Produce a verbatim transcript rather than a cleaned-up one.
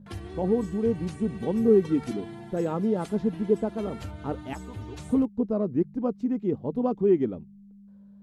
শহর জুড়ে বিদ্যুৎ বন্ধ হয়ে গিয়েছিল, তাই আমি আকাশের দিকে তাকালাম আর এত লক্ষ লক্ষ তারা দেখতে পাচ্ছি দেখে হতবাক হয়ে গেলাম।